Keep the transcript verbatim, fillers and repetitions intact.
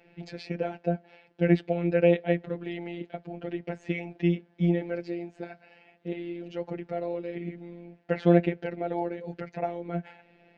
Sedata per rispondere ai problemi appunto dei pazienti in emergenza, e un gioco di parole, persone che per malore o per trauma